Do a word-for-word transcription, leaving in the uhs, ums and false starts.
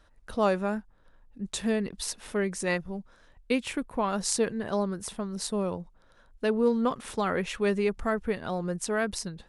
clover, and turnips, for example, each require certain elements from the soil. They will not flourish where the appropriate elements are absent.